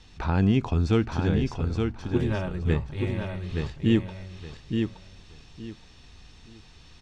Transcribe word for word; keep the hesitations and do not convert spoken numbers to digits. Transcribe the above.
반이 건설 투자에 건설 투자 우리나라는요. 네. 예. 네. 이 이 이